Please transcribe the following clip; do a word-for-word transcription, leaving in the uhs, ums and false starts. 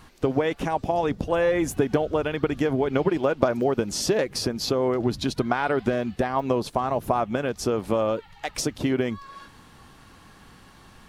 the way Cal Poly plays, they don't let anybody give away. Nobody led by more than six, and so it was just a matter then down those final five minutes of uh, executing